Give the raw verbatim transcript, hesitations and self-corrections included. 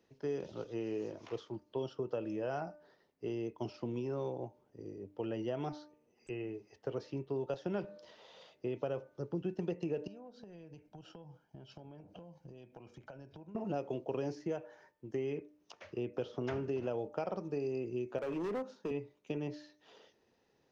eh, resultó en su totalidad eh, consumido eh, por las llamas eh, este recinto educacional. Eh, para el punto de vista investigativo, se dispuso en su momento eh, por el fiscal de turno la concurrencia de eh, personal de la BOCAR de eh, Carabineros, eh, quienes